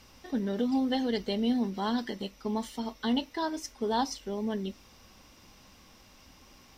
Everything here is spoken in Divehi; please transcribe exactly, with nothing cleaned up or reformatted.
އެއަށް ނުރުހުންވެހުރެ ދެމީހުން ވާހަކަ ދެއްކުމަށްފަހު އަނެއްކާވެސް ކުލާސްރޫމުން ނިވި